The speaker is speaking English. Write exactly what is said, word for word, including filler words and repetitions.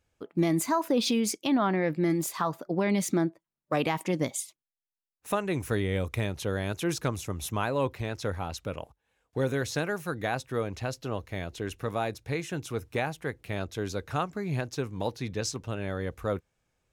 men's health issues in honor of Men's Health Awareness Month right after this. Funding for Yale Cancer Answers comes from Smilow Cancer Hospital, where their Center for Gastrointestinal Cancers provides patients with gastric cancers a comprehensive multidisciplinary approach.